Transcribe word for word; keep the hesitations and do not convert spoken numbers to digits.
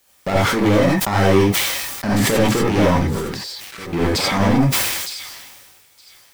But for you, I am thankful beyond words for your time,